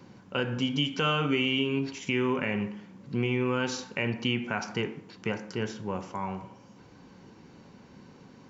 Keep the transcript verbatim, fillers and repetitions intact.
A digital weighing scale and numerous empty plastic bags were found.